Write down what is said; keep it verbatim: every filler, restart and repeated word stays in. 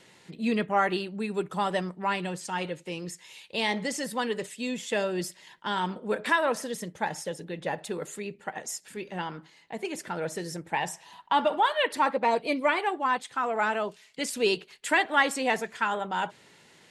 Uniparty, we would call them Rhino side of things. And this is one of the few shows um, where Colorado Citizen Press does a good job too, a free press. Free, um, I think it's Colorado Citizen Press. Uh, but wanted to talk about in Rhino Watch Colorado this week, Trent Lacey has a column up.